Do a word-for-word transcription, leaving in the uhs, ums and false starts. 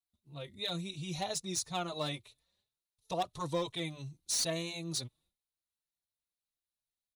Like, you know, he, he has these kind of, like, thought-provoking sayings and